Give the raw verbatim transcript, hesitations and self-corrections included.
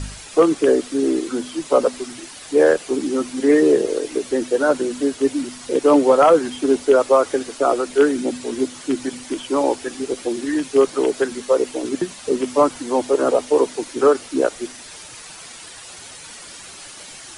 comme qui a été reçu par la police pour inaugurer euh, le quinquennat des deux élus. Et donc voilà, je suis resté là-bas quelques temps avec eux, ils m'ont posé toutes les questions auxquelles j'ai répondu, d'autres auxquelles je n'ai pas répondu. Et je pense qu'ils vont faire un rapport au procureur qui a pris